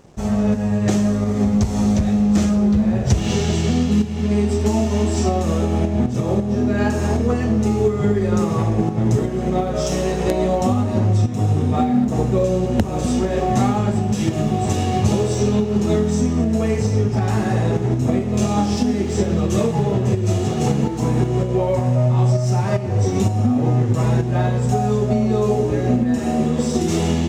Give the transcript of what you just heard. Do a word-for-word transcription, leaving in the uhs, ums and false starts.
Eyes will be open and you'll see